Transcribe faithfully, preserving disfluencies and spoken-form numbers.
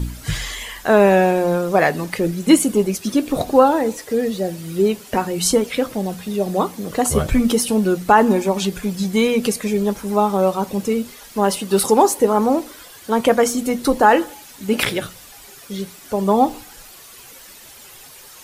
Euh, voilà, donc euh, l'idée c'était d'expliquer pourquoi est-ce que j'avais pas réussi à écrire pendant plusieurs mois. Donc là c'est ouais. plus une question de panne, genre j'ai plus d'idées, qu'est-ce que je vais bien pouvoir euh, raconter dans la suite de ce roman. C'était vraiment l'incapacité totale d'écrire. J'ai pendant